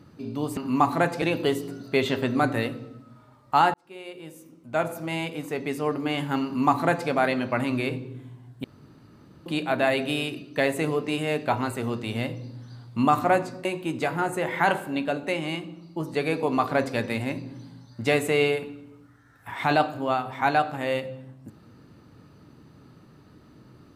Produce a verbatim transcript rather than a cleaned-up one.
दूसरी मखरज की किस्त पेश खिदमत है। आज के इस दर्स में, इस एपिसोड में हम मखरज के बारे में पढ़ेंगे कि अदायगी कैसे होती है, कहाँ से होती है। मखरज कि जहाँ से हर्फ निकलते हैं उस जगह को मखरज कहते हैं। जैसे हलक हुआ, हलक है,